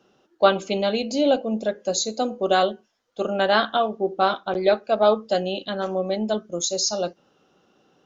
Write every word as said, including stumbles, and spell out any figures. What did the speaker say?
Quan finalitzi la contractació temporal, tornarà a ocupar el lloc que va obtenir en el moment del procés selectiu.